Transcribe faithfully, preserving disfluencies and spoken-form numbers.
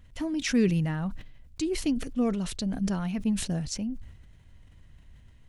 Tell me truly now, do you think that Lord Lufton and I have been flirting?"